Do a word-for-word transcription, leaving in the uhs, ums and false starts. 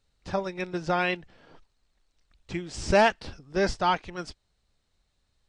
telling InDesign to set this document's